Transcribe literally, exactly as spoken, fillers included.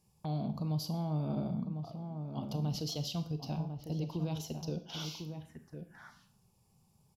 En commençant, euh, en commençant euh, en ton association que tu as découvert cette... Euh, découvert cette euh,